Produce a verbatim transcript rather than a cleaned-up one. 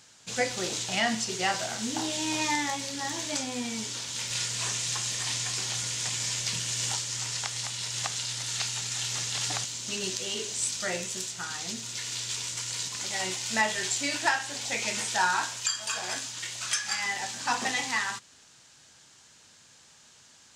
quickly and together. Yeah, I love it. You need eight sprigs of thyme. We're going to measure two cups of chicken stock. Okay. And a cup and a half